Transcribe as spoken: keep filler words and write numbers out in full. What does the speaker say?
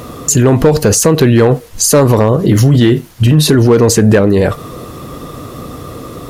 Il l'emporte à Saint-Eulien, Saint-Vrain et Vouillers, d'une seule voie dans cette dernière.